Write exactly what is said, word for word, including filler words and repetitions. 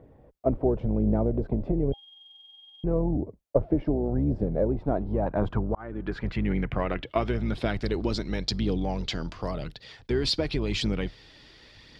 Unfortunately, now they're discontinuing. No official reason, at least not yet, as to why they're discontinuing the product, other than the fact that it wasn't meant to be a long-term product. There is speculation that I...